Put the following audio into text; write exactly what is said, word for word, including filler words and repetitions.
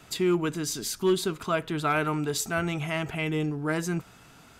Two, with this exclusive collector's item, the stunning hand-painted resin